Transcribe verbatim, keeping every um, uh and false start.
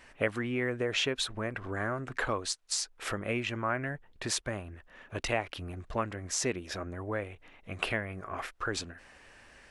Every year their ships went round the coasts from Asia Minor to Spain, attacking and plundering cities on their way and carrying off prisoners.